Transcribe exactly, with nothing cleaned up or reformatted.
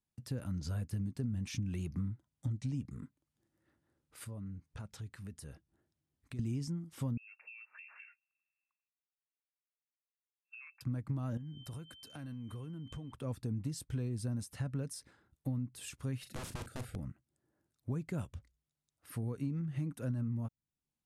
Seite an Seite mit dem Menschen leben und lieben. Von Patrick Witte. Gelesen von McMullen drückt einen grünen Punkt auf dem Display seines Tablets und spricht ins Mikrofon. Wake up! Vor ihm hängt eine Mo